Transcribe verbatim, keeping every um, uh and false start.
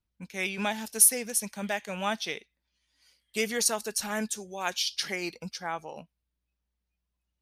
Okay, you might have to save this and come back and watch it. Give yourself the time to watch, trade, and travel.